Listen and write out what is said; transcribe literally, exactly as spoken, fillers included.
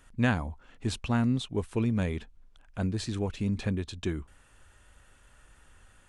Now his plans were fully made, and this is what he intended to do.